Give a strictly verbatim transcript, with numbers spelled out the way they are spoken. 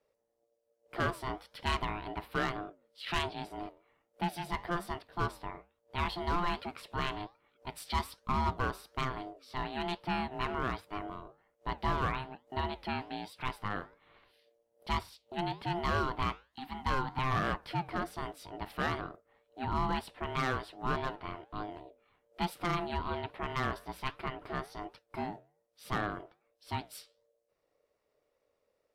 constant together in the file. Strange, isn't it? This is a constant cluster. There's no way to explain it. It's just all about spelling, so you need to memorize them all. But don't worry, no need to be stressed out. Just, you need to know that even though there are two consonants in the final, you always pronounce one of them only. This time you only pronounce the second consonant g sound, so it's